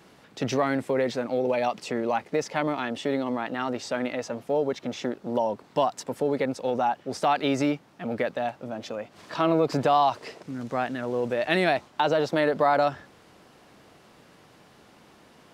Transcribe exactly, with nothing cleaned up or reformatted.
to drone footage, then all the way up to like this camera I am shooting on right now, the Sony A seven four, which can shoot log. But before we get into all that, we'll start easy and we'll get there eventually. Kind of looks dark. I'm gonna brighten it a little bit. Anyway, as I just made it brighter,